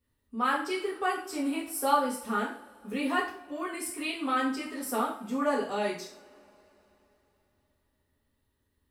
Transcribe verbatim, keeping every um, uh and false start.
मानचित्र पर चिह्नित सभ स्थान वृहत पूर्ण स्क्रीन मानचित्रसँ जुड़ल अछि।